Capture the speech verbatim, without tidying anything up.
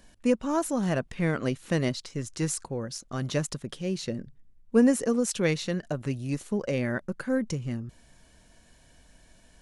The apostle had apparently finished his discourse on justification when this illustration of the youthful heir occurred to him.